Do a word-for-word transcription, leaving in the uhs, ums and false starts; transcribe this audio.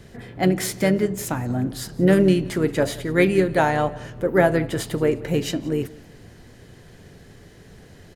An extended silence, no need to adjust your radio dial, but rather just to wait patiently.